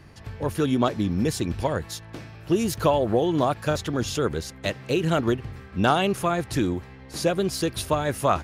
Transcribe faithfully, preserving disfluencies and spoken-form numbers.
or feel you might be missing parts, please call Roland Lock Customer Service at eight hundred, nine five two, seven six five five.